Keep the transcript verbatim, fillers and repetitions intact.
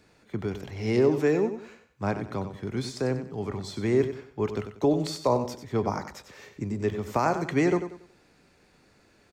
gebeurt er heel veel, maar u kan gerust zijn, over ons weer wordt er constant gewaakt. Indien er gevaarlijk weer op